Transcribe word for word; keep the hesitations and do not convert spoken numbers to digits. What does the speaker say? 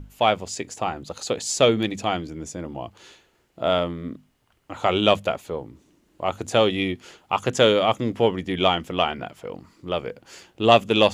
five or six times. Like I saw it so many times in the cinema. Um, like I love that film. I could tell you, I could tell you, I can probably do line for line that film. Love it. Love the Lost